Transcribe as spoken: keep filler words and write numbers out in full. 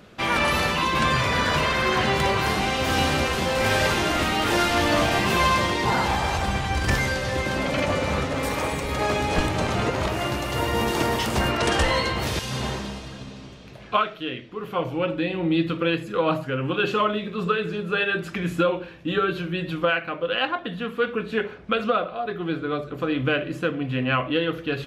Ok, por favor, deem um mito pra esse Oscar. Eu vou deixar o link dos dois vídeos aí na descrição. E hoje o vídeo vai acabar. É rapidinho, foi curtinho. Mas, mano, a hora que eu vi esse negócio, eu falei, velho, isso é muito genial. E aí eu fiquei